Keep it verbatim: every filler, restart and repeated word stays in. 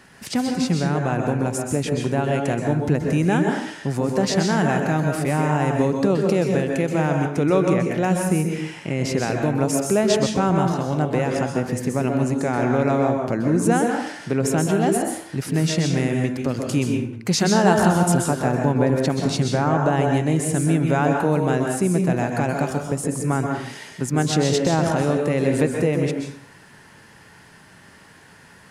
אלף תשע מאות תשעים וארבע האלבום Last Splash מוגדר כאלבום פלטינה, ובאותה שנה הלהקה מופיעה באותו הרכב, בהרכב המיתולוגי הקלאסי של האלבום Last Splash, בפעם האחרונה ביחד בפסטיבל המוזיקה לולapalooza בלוס אנג'לס, לפני שהם מתפרקים. כשנה לאחר הצלחת האלבום ב-אלף תשע מאות תשעים וארבע, ענייני סמים ואלכוהול מאלצים את הלהקה לקחת פסק זמן, בזמן ששתי האחיות לבית משפחה